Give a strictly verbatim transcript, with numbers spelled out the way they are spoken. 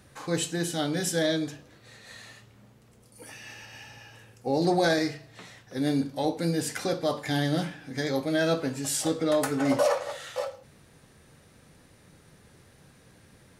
push this on this end all the way, and then open this clip up kinda, okay, open that up and just slip it over the